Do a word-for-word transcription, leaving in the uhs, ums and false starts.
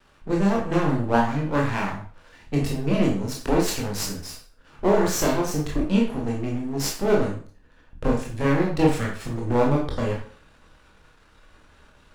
without knowing why or how, into meaningless boisterousness, or settles into equally meaningless fooling, both very different from the role of play